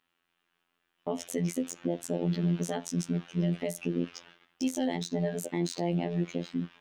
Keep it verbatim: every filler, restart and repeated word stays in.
Oft sind die Sitzplätze unter den Besatzungsmitgliedern festgelegt. Dies soll ein schnelleres Einsteigen ermöglichen.